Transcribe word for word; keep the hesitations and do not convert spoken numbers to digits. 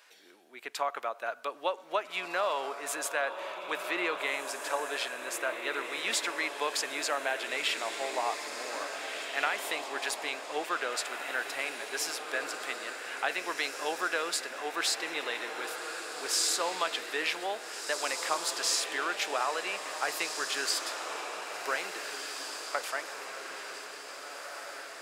we could talk about that. But what, what you know is, is that with video games and television and this, that, and the other, we used to read books and use our imagination a whole lot more. And I think we're just being overdosed with entertainment. This is Ben's opinion. I think we're being overdosed and overstimulated with, with so much visual that when it comes to spirituality, I think we're just brain dead, quite frankly.